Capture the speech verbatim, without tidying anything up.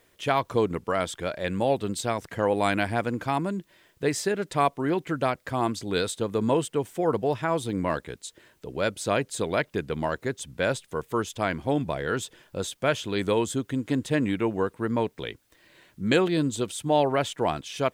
Chalco, Nebraska, and Malden, South Carolina have in common? They sit atop Realtor dot com's list of the most affordable housing markets. The website selected the markets best for first-time homebuyers, especially those who can continue to work remotely. Millions of small restaurants shut